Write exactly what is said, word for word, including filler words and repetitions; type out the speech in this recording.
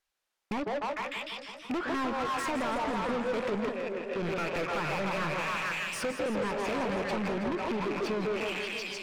Bước hai, sau đó thành viên sẽ tiến được tiền vào tài khoản ngân hàng. Số tiền nạp sẽ là một trong bốn mức quy định trên.